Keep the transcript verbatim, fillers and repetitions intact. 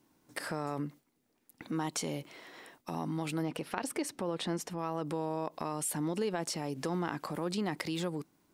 máte o, možno nejaké farské spoločenstvo alebo o, sa modlívate aj doma ako rodina krížovú